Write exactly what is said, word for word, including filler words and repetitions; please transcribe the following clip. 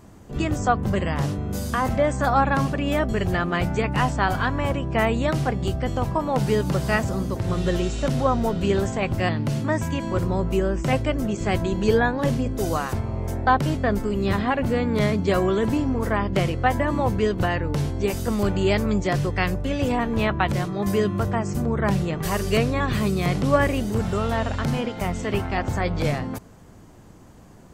Insok berat. Ada seorang pria bernama Jack asal Amerika yang pergi ke toko mobil bekas untuk membeli sebuah mobil second. Meskipun mobil second bisa dibilang lebih tua, tapi tentunya harganya jauh lebih murah daripada mobil baru. Jack kemudian menjatuhkan pilihannya pada mobil bekas murah yang harganya hanya dua ribu dolar Amerika Serikat saja.